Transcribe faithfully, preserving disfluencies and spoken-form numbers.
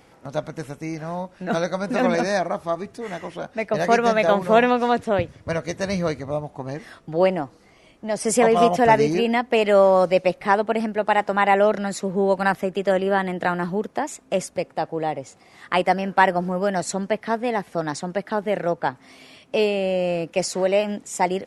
¿No te apetece a ti, no? No, no le comento no, con no. la idea, Rafa, ¿has visto una cosa? Me conformo, me conformo uno... como estoy. Bueno, ¿qué tenéis hoy que podamos comer? Bueno, no sé si habéis visto la vitrina, pero de pescado, por ejemplo, para tomar al horno en su jugo con aceitito de oliva han entrado unas hurtas espectaculares. Hay también pargos muy buenos, son pescados de la zona, son pescados de roca, eh, que suelen salir